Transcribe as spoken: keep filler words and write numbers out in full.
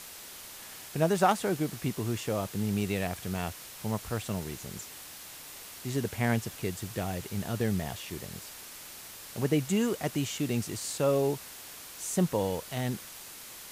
But now there's also a group of people who show up in the immediate aftermath for more personal reasons. These are the parents of kids who've died in other mass shootings. And what they do at these shootings is so simple and